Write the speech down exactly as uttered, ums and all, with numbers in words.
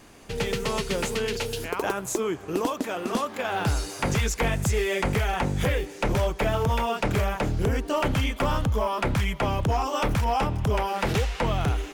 Немного слышь, танцуй, лока-лока. Дискотека, эй, лока-лока. Это не кон-кон, ты попала в капкан.